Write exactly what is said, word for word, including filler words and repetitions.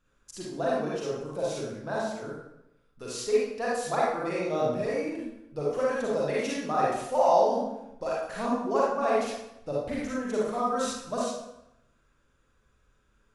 Student language of Professor McMaster. The state debts might remain unpaid, the credit of the nation might fall, but come what might, the patronage of Congress must